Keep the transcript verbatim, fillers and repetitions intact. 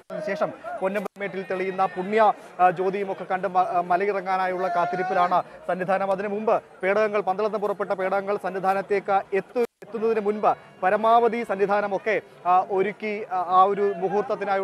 ശേഷം പൊന്നമ്പലമേട്ടിൽ തെളിയുന്ന പുണ്യ ജ്യോതിയും ഒക്കെ കണ്ട് മലയിറങ്ങാനായുള്ള കാത്തിരിപ്പിലാണ് സന്നിധാനം. അതിനു മുമ്പ് പേടകങ്ങൾ പന്തളത്ത് പുറപ്പെട്ട പേടകങ്ങൾ സന്നിധാനത്തേക്ക് എത്തു എത്തുന്നതിന് മുൻപ് പരമാവധി സന്നിധാനമൊക്കെ ഒരുക്കി ആ ഒരു മുഹൂർത്തത്തിനായി